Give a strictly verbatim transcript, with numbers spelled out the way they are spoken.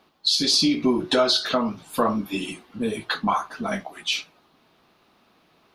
Sisebo does come from the Mi'kmaq language.